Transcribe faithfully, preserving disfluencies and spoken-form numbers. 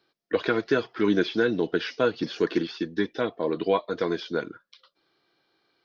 Leur caractère plurinational n'empêche pas qu'ils soient qualifiés d'États par le droit international.